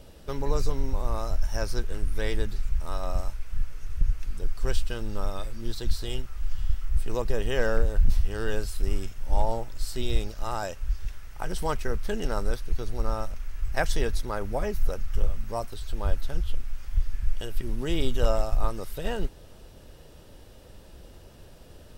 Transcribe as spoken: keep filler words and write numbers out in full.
Symbolism uh, has it invaded uh, the Christian uh, music scene. If you look at here, here is the all-seeing eye. I just want your opinion on this, because when I, actually it's my wife that uh, brought this to my attention. And if you read uh, on the fan